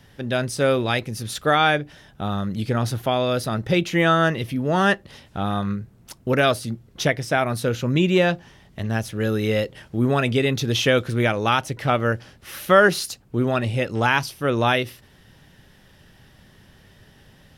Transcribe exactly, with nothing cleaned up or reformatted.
haven't done so, like and subscribe. Um, you can also follow us on Patreon if you want. Um, what else? You check us out on social media, and that's really it. We want to get into the show because we got a lot to cover. First, we want to hit Last for Life.